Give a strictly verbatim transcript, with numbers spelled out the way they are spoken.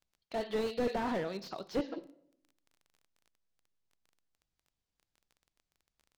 感觉应该大家很容易吵架。